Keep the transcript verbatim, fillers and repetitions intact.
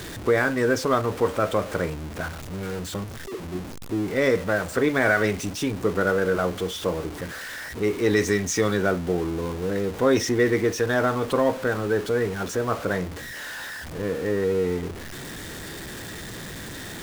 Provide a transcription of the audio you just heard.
cinque anni, adesso l'hanno portato a trenta. Eh, prima era venticinque per avere l'auto storica e, e l'esenzione dal bollo, e poi si vede che ce n'erano troppe, hanno detto eh, alziamo a trenta. Eh, eh,